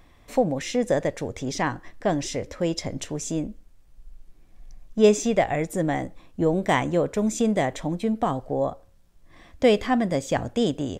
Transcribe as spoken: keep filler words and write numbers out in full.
父母失责的主题上更是推陈出新。耶西的儿子们勇敢又忠心地从军报国，对他们的小弟弟